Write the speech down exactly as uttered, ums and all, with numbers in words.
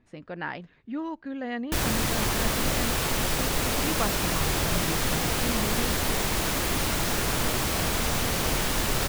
Siinko näin? Joo, kyllä, ja niitä on